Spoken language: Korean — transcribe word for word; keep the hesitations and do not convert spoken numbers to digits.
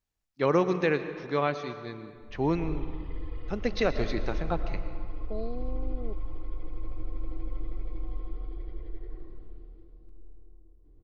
여러 군데를 구경할 수 있는 좋은 선택지가 될 수 있다 생각해. 오,